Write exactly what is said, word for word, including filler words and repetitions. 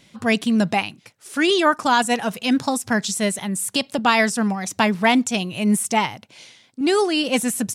Breaking the bank. Free your closet of impulse purchases and skip the buyer's remorse by renting instead. Nuuly is a subscription